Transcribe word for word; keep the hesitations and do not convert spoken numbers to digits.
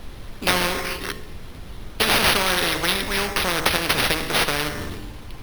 No, this is why we, we all kind of tend to think the same.